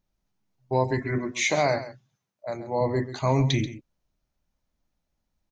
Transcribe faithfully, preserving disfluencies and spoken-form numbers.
Warwick Rivershire and Warwick County.